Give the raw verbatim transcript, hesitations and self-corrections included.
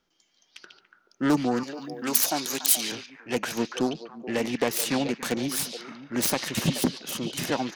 L'aumône, l'offrande votive, l'ex-voto, la libation, les prémices, le sacrifice sont différentes